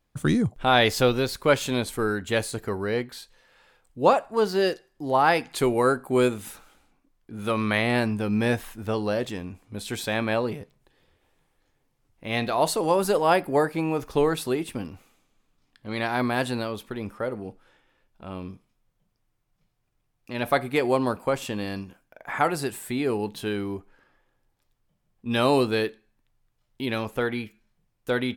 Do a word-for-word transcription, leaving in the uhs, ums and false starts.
for you. Hi, so this question is for Jessica Riggs. What was it like to work with the man, the myth, the legend, Mister Sam Elliott? And also, what was it like working with Cloris Leachman? I mean, I imagine that was pretty incredible. Um, and if I could get one more question in, how does it feel to know that, you know, thirty, thirty